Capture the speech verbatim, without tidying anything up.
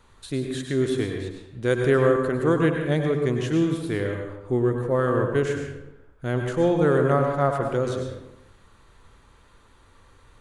The excuse is that there are converted Anglican Jews there who require a bishop. I am told there are not half a dozen.